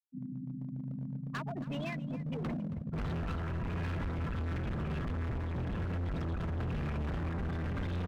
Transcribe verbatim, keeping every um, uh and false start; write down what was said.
I want to dance with you.